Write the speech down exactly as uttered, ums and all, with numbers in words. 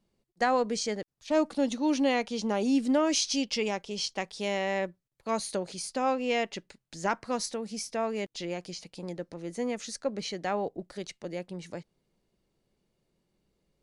dałoby się przełknąć różne jakieś naiwności, czy jakieś takie prostą historię, czy za prostą historię, czy jakieś takie niedopowiedzenia. Wszystko by się dało ukryć pod jakimś właśnie